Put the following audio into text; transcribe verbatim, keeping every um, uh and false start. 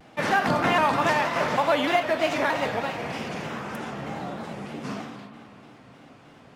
ちょっとごめんよ、ごめん。ここ揺れてできる感じでごめん。